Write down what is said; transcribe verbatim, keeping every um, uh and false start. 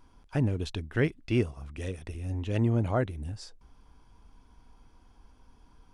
I noticed a great deal of gaiety and genuine heartiness.